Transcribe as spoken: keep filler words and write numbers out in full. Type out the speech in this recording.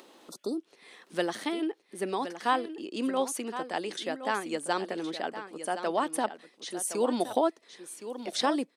ולכן זה מאוד קל, אם לא עושים את התהליך שאתה יזמת למשל בקבוצת הוואטסאפ של סיור מוחות, אפשר